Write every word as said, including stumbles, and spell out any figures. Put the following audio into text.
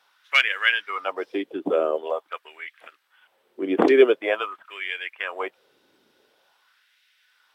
funny. I ran into a number of teachers uh, the last couple of weeks, and when you see them at the end of the school year, they can't wait